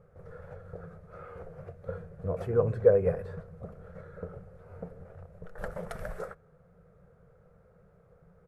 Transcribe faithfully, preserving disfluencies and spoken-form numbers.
Not too long to go yet.